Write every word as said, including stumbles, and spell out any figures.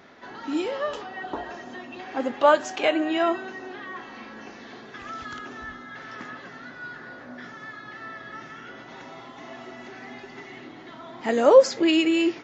Yeah? Are the bugs getting you? Hello, sweetie.